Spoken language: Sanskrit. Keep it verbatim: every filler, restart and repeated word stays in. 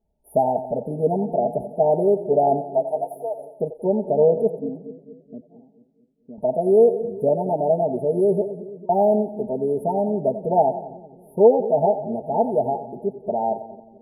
सा प्रतिदिनं प्रातःकाले पुराण पठनस्य नेतृत्वं करोति स्म। पतये जननमरणविषयेषु तान् उपदेशान् दत्त्वा शोकः न कार्यः इति प्रार्थना।